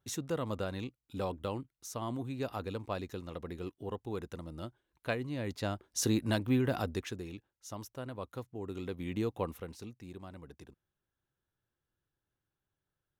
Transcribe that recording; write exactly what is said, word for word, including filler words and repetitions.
വിശുദ്ധ റമദാനിൽ ലോക്ഡൗൺ, സാമൂഹിക അകലം പാലിക്കൽ നടപടികൾ ഉറപ്പുവരുത്തണമെന്ന് കഴിഞ്ഞയാഴ്ച ശ്രീ നഖ്വിയുടെ അധ്യക്ഷതയിൽ സംസ്ഥാന വഖഫ് ബോർഡുകളുടെ വീഡിയോ കോൺഫറൻസിൽ തീരുമാനമെടുത്തിരുന്നു.